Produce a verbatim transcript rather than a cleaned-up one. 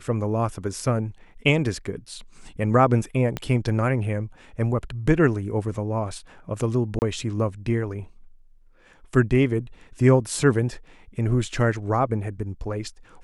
from the loss of his son and his goods, and Robin's aunt came to Nottingham and wept bitterly over the loss of the little boy she loved dearly. For David, the old servant in whose charge Robin had been placed,